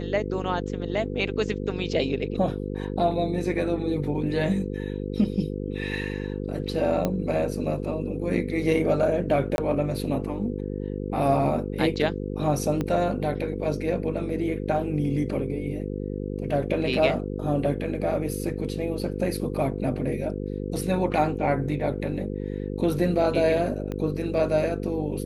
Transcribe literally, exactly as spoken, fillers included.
मिल रहा है, दोनों हाथ से मिल रहा है, मेरे को सिर्फ तुम ही चाहिए लेकिन। हाँ हाँ, मम्मी से कह दो मुझे भूल जाए। अच्छा मैं सुनाता हूँ तुमको एक, यही वाला है डॉक्टर वाला, मैं सुनाता हूँ। आ, एक, अच्छा हाँ, संता डॉक्टर के पास गया, बोला मेरी एक टांग नीली पड़ गई है। तो डॉक्टर ने ठीक है। कहा, हाँ डॉक्टर ने कहा अब इससे कुछ नहीं हो सकता, इसको काटना पड़ेगा। उसने वो टांग काट दी डॉक्टर ने। कुछ दिन बाद ठीक है। आया कुछ दिन बाद आया तो